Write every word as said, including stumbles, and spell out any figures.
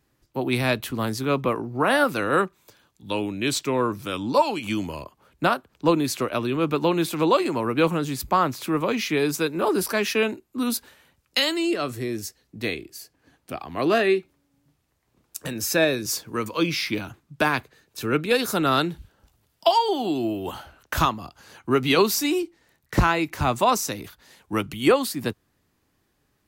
what we had two lines ago, but rather lo nistor velo yuma. Not lo nistor el yuma, but lo nistor velo yuma. Rabbi Yochanan's response to Rav Oishia is that no, this guy shouldn't lose any of his days. V'amar lei, and says Rav Oishia back to Rabbi Yochanan, oh, comma, Rabbi Yossi kai kavosech. Rabbi Yossi, the